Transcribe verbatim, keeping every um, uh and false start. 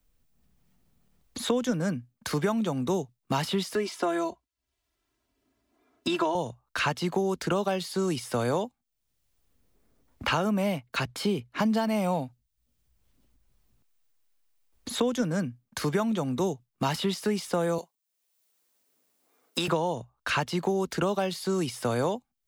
소주는 두 병 정도 마실 수 있어요. 이거 가지고 들어갈 수 있어요? 다음에 같이 한잔해요. 소주는 두 병 정도 마실 수 있어요. 이거 가지고 들어갈 수 있어요?